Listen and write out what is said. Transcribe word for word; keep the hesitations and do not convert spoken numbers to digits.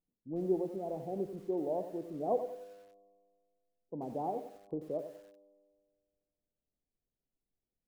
When you're working out at home, if you feel lost working out, for my guys, push up.